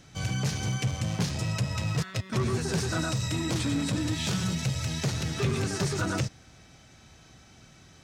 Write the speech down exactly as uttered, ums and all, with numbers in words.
Proof the system.